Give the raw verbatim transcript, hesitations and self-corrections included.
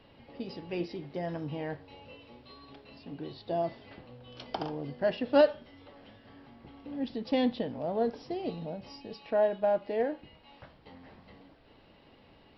Piece of basic denim here. Some good stuff for the pressure foot. Where's the tension? Well, let's see. Let's just try it about there.